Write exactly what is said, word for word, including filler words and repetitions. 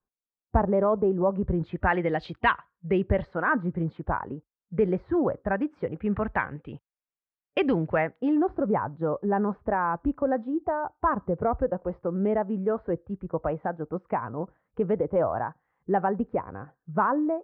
Parlerò dei luoghi principali della città, dei personaggi principali, delle sue tradizioni più importanti. E dunque, il nostro viaggio, la nostra piccola gita, parte proprio da questo meraviglioso e tipico paesaggio toscano che vedete ora, la Val di Chiana, valle